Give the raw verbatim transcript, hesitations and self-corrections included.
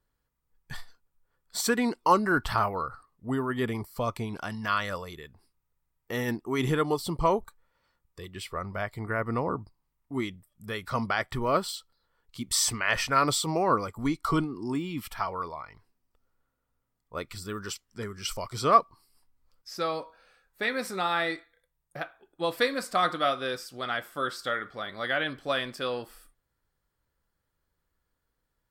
Sitting under tower, we were getting fucking annihilated. And we'd hit them with some poke. They'd just run back and grab an orb. We'd, they'd come back to us, keep smashing on us some more. Like, we couldn't leave tower line. Like, because they were just, they would just fuck us up. So, Famous and I, well, Famous talked about this when I first started playing. Like, I didn't play until